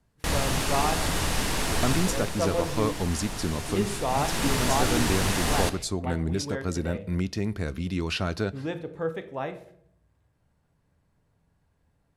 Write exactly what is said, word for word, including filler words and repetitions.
Am Dienstag dieser Woche um siebzehn Uhr fünf hat die Kanzlerin während dem vorgezogenen Ministerpräsidenten-Meeting per Videoschalte